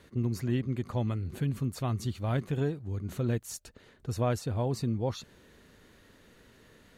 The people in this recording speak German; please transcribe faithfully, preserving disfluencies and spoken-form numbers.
ums Leben gekommen. fünfundzwanzig weitere wurden verletzt. Das Weiße Haus in Washington